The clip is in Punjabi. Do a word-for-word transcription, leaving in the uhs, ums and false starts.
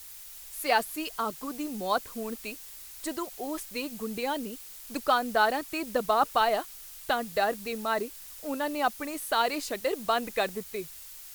ਸਿਆਸੀ ਆਗੂ ਦੀ ਮੌਤ ਹੋਣ 'ਤੇ ਜਦੋਂ ਉਸ ਦੇ ਗੁੰਡਿਆਂ ਨੇ ਦੁਕਾਨਦਾਰਾਂ 'ਤੇ ਦਬਾਅ ਪਾਇਆ ਤਾਂ ਡਰ ਦੇ ਮਾਰੇ ਉਨ੍ਹਾਂ ਨੇ ਆਪਣੇ ਸਾਰੇ ਸ਼ਟਰ ਬੰਦ ਕਰ ਦਿੱਤੇ।